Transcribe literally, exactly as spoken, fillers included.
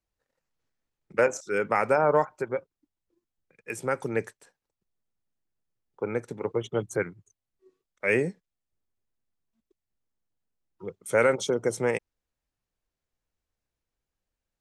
بس بعدها رحت بقى. اسمها كونكت. كونكت بروفيشنال سيرفيس. اي. فعلا الشركه اسمها